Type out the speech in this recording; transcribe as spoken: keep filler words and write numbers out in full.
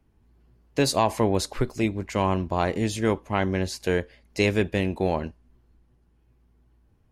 This offer was quickly withdrawn by Israel Prime Minister David Ben-Gurion.